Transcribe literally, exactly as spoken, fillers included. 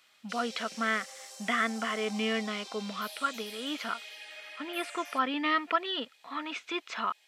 बैठकमा दानबारे निर्णयको महत्त्व धेरै छ अनि यसको परिणाम पनि अनिश्चित छ।